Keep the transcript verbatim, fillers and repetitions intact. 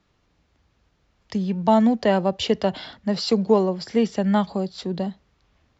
ты ебанутая вообще то на всю голову слейся нахуй отсюда